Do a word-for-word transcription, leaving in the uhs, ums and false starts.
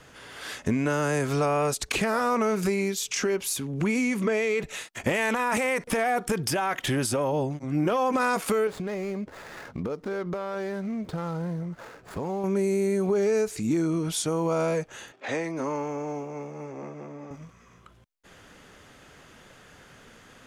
And I've lost count of these trips we've made, and I hate that the doctors all know my first name, but they're buying time for me with you, so I hang on.